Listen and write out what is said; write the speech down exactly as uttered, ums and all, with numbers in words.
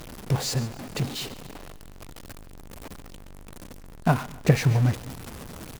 不生正心啊！这是我们